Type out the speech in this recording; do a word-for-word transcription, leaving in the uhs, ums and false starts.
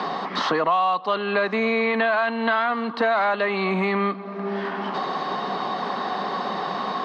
صراط الذين أنعمت عليهم